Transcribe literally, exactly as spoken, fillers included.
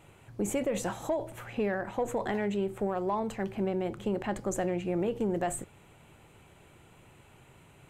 We see there's a hope here, hopeful energy for a long-term commitment. King of Pentacles energy, you're making the best.